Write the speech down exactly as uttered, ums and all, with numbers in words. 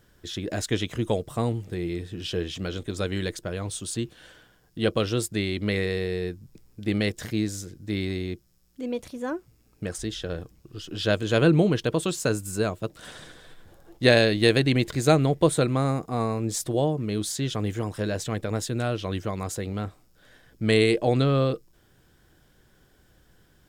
J'ai, à ce que j'ai cru comprendre, et je, j'imagine que vous avez eu l'expérience aussi, il n'y a pas juste des, mais, des maîtrises, des... Des maîtrisants? Merci. Je, j'avais, j'avais le mot, mais je n'étais pas sûr si ça se disait, en fait. Il y, a, il y avait des maîtrisants, non pas seulement en histoire, mais aussi, j'en ai vu en relations internationales, j'en ai vu en enseignement. Mais on a...